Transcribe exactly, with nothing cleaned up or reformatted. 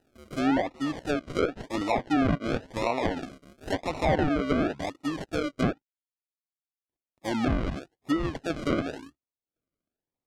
team at East State Church in Rocky Mount, North Carolina. At the heart of living at East State Church. And now, here's the sermon.